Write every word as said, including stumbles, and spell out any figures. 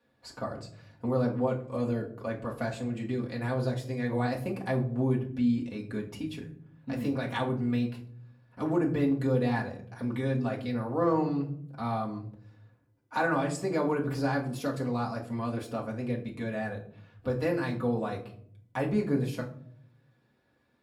cards. And we're like, what other like profession would you do? And I was actually thinking, I go, I think I would be a good teacher. Mm-hmm. I think like I would make, I would have been good at it. I'm good like in a room. Um, I don't know. I just think I would have, because I've instructed a lot like from other stuff. I think I'd be good at it. But then I go like, I'd be a good instructor.